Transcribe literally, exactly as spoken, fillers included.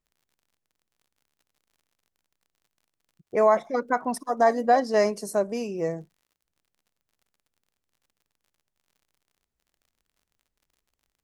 Eu acho que ela tá com saudade da gente, sabia?